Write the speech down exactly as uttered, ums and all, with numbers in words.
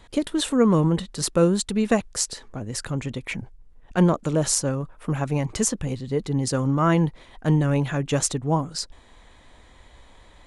Kit was for a moment disposed to be vexed by this contradiction, and not the less so from having anticipated it in his own mind and knowing how just it was.